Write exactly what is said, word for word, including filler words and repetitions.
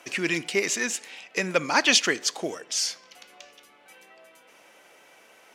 prosecuting cases in the magistrates' courts.